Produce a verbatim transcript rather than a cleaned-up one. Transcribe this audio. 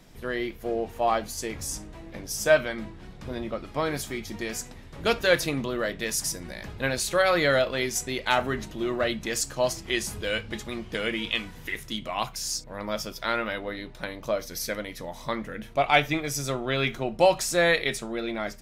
three, four, five, six, and seven. And then you've got the bonus feature disc. You've got thirteen Blu-ray discs in there. And in Australia, at least, the average Blu-ray disc cost is th between thirty and fifty bucks. Or unless it's anime where you're paying close to seventy to a hundred. But I think this is a really cool box set. It's a really nice